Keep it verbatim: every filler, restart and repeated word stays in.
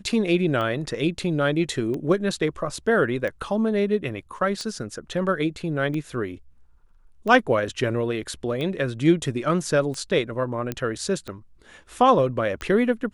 eighteen eighty-nine to eighteen ninety-two witnessed a prosperity that culminated in a crisis in September eighteen ninety-three, likewise generally explained as due to the unsettled state of our monetary system, followed by a period of depression